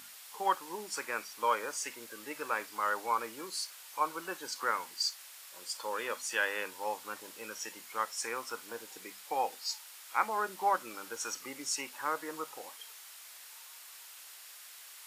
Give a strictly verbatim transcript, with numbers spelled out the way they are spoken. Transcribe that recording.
Court rules against lawyers seeking to legalize marijuana use on religious grounds. And story of C I A involvement in inner-city drug sales admitted to be false. I'm Oren Gordon, and this is B B C Caribbean Report.